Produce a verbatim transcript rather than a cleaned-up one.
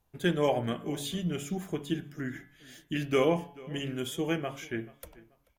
Mon énorme aussi ne souffre-t-il plus ? Il dort, mais il ne saurait marcher.